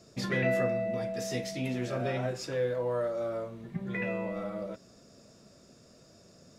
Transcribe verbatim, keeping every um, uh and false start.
Spinning from like the sixties or something. Yeah, I'd say, or um, you know. Uh,